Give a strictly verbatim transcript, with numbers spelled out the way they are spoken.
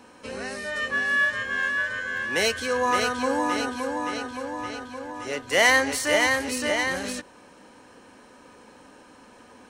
Make you wanna make move, you, make you, make you, make you, you're dancing, dancing.